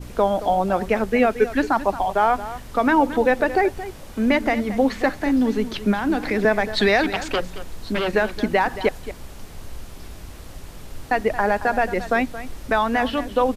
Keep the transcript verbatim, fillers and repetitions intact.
qu'on on a regardé un peu plus en profondeur comment on pourrait peut-être mettre à niveau certains de nos équipements, notre réserve actuelle, parce que c'est une réserve qui date, puis à la table à dessin, bien, on ajoute d'autres